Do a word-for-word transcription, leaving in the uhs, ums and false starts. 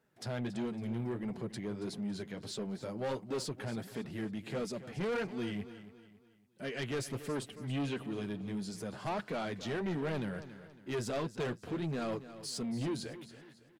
time to do it, and we knew we were going to put together this music episode, and we thought, well, this will kind of fit here, because apparently, I, I guess the first music-related news is that Hawkeye, Jeremy Renner, is out there putting out some music.